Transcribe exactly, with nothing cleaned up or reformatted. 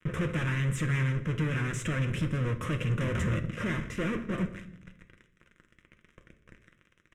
put that on Instagram and we'll do it on a story and people will click and go to it. Correct, yeah. Well,